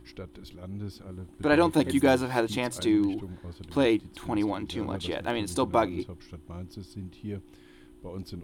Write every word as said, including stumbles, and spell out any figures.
But I don't think you guys have had a chance to play twenty-one too much yet. I mean, it's still buggy.